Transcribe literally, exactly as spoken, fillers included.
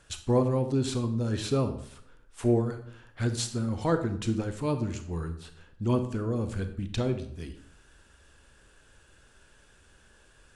hast brought all this on thyself, for, hadst thou hearkened to thy father's words, naught thereof had betided thee.